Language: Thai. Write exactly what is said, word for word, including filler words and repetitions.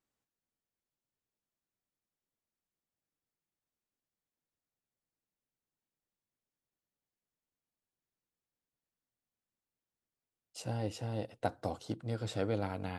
ใช่ๆตัดต่อคลิปเนี่ยก็ใช้เวลานาน